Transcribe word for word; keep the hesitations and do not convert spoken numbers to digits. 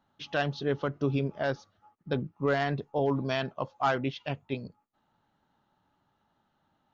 Times referred to him as "the grand old man of Irish acting".